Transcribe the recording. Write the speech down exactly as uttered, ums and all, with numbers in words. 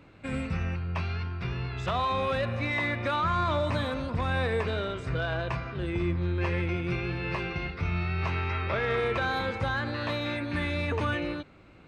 So if you go, then where does that leave me? Where does that leave me when